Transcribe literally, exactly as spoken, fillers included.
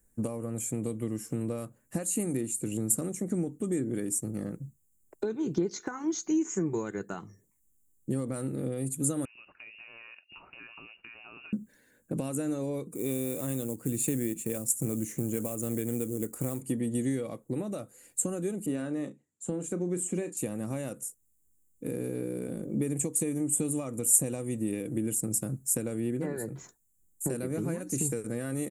davranışında, duruşunda, her şeyini değiştirir insanı. Çünkü mutlu bir bireysin yani. Tabii geç kalmış değilsin bu arada. Yo ben e, hiçbir zaman bazen o e, aynen o klişe bir şey aslında düşünce. Bazen benim de böyle kramp gibi giriyor aklıma da. Sonra diyorum ki yani sonuçta bu bir süreç yani hayat. E, benim çok sevdiğim bir söz vardır. C'est la vie diye bilirsin sen. C'est la vie'yi bilir misin? Evet. C'est la vie hayat işte. Yani